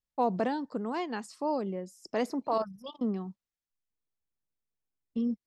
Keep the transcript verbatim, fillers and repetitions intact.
Pó branco, não é? Nas folhas? Parece um pozinho.